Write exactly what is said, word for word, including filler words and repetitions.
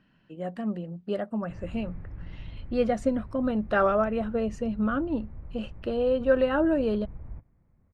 ella también viera como ese ejemplo. Y ella sí nos comentaba varias veces, mami, es que yo le hablo y ella